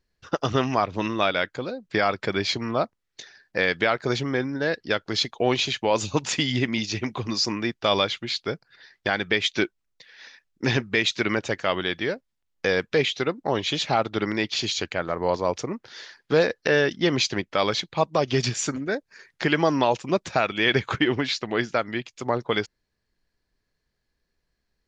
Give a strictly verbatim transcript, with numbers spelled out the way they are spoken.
anım var bununla alakalı. Bir arkadaşımla e, bir arkadaşım benimle yaklaşık on şiş boğazaltı yiyemeyeceğim konusunda iddialaşmıştı. Yani beş beş dürüme tekabül ediyor. E, beş dürüm on şiş, her dürümüne iki şiş çekerler boğazaltının. Ve e, yemiştim iddialaşıp, hatta gecesinde klimanın altında terleyerek uyumuştum. O yüzden büyük ihtimal kolesterol